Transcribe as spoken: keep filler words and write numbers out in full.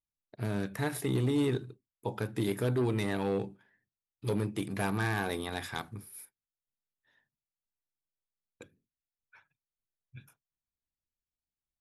เอ่อถ้าซีรีส์ปกติก็ดูแนวโรแมนติกดราม่าอะไรเงี้ยแหละครับ